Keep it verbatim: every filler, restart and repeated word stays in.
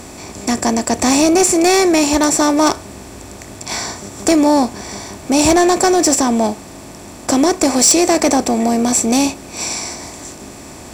なかなか大変ですね、メンヘラさんは。でもメンヘラな彼女さんも構ってほしいだけだと思いますね。